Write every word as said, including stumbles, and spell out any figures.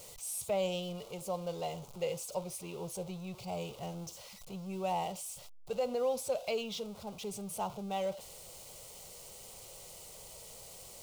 Spain is on the le- list, obviously also the U K and the U S. But then there are also Asian countries and South America.